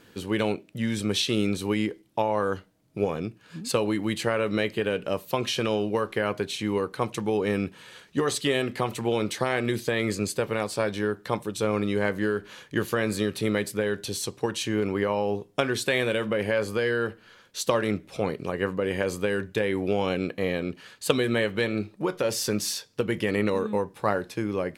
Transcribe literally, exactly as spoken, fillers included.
Because we don't use machines, we are one. Mm-hmm. So we, we try to make it a, a functional workout that you are comfortable in your skin, comfortable in trying new things and stepping outside your comfort zone, and you have your, your friends and your teammates there to support you, and we all understand that everybody has their starting point. Like everybody has their day one, and somebody may have been with us since the beginning or, mm-hmm. or prior to. Like